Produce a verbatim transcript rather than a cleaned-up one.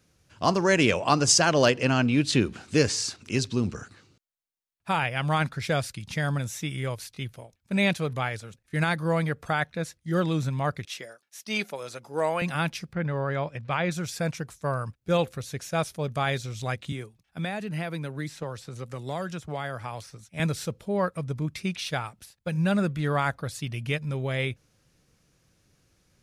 On the radio, on the satellite, and on YouTube, this is Bloomberg. Hi, I'm Ron Kraszewski, Chairman and C E O of Stifel Financial Advisors. If you're not growing your practice, you're losing market share. Stifel is a growing, entrepreneurial, advisor-centric firm built for successful advisors like you. Imagine having the resources of the largest wirehouses and the support of the boutique shops, but none of the bureaucracy to get in the way.